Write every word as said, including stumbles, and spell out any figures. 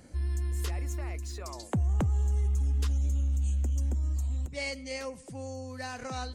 Satisfaction. Pneu fura, roda.